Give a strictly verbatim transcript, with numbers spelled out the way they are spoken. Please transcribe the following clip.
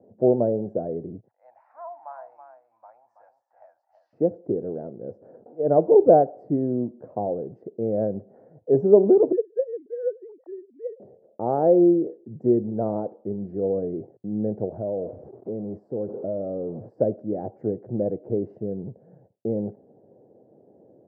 for my anxiety. And how my mindset has shifted around this. And I'll go back to college, and this is a little bit embarrassing to admit. I did not enjoy mental health, any sort of psychiatric medication in